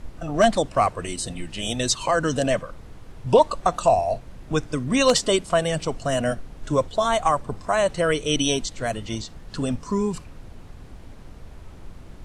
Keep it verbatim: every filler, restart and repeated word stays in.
and rental properties in Eugene is harder than ever. Book a call with the Real Estate Financial Planner to apply our proprietary eighty-eight strategies to improve